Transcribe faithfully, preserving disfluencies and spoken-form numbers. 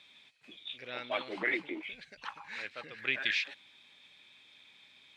Grande. Ho fatto British. Hai fatto British.